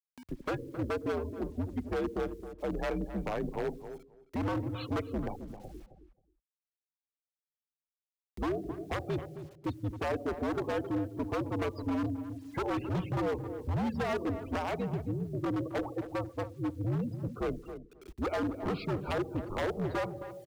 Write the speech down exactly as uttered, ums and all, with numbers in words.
Das beste Wetter und die Kälte ein herrlichen Wein aus, den man schmecken lassen kann. So hoffe ich, ist die Zeit der Vorbereitung zur Konfirmation für euch nicht nur Mühsam und Plage gewesen, sondern auch etwas, was ihr genießen könnt, wie einen frischen, kalten Traubensaft